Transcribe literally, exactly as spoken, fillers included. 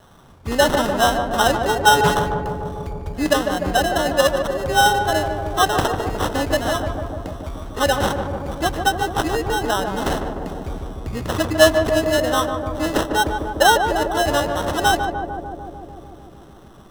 皆さんは大変だよ。普段は見られない動物がある。あなたの伝え方。ただ、やったか注意があります。実際の説明では、そうしたダークな声が聞かない。